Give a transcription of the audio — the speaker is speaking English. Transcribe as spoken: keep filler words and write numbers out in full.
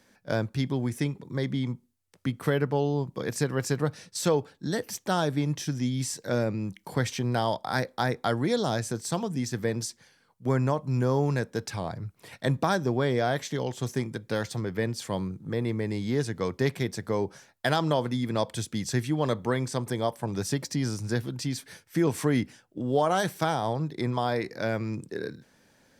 um, people we think maybe be credible, et cetera, et cetera. So let's dive into these um, questions now. I, I, I realized that some of these events were not known at the time. And by the way, I actually also think that there are some events from many, many years ago, decades ago, and I'm not even up to speed. So if you want to bring something up from the sixties and seventies, feel free. What I found in my um,